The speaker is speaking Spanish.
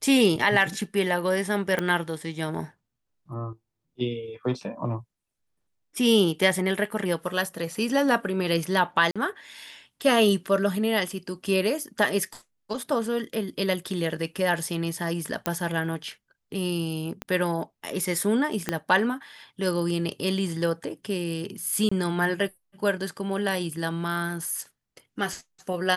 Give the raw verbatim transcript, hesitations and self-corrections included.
Sí, al archipiélago de San Bernardo se llama. Ah, ¿y fuiste o no? Sí, te hacen el recorrido por las tres islas. La primera es La Palma, que ahí por lo general, si tú quieres, ta- es costoso el, el- el alquiler de quedarse en esa isla, pasar la noche. Eh, pero esa es una, Isla Palma. Luego viene el Islote, que si no mal recuerdo es como la isla más, más poblada